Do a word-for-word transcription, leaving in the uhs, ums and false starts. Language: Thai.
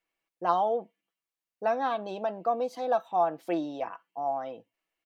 แล้ว แล้วงานนี้มันก็ไม่ใช่ละครฟรีอะออย